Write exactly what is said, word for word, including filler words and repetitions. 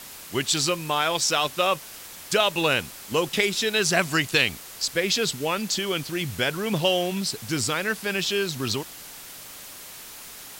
which is a mile south of Dublin. Location is everything. Spacious one, two, and three bedroom homes, designer finishes, resort.